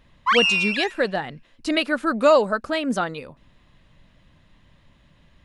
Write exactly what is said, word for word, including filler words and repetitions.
What did you give her then, to make her forgo her claims on you?